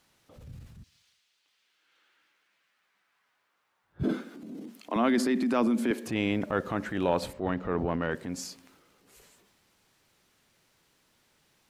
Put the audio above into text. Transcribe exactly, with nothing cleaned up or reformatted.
On August eighth, two thousand fifteen, our country lost four incredible Americans.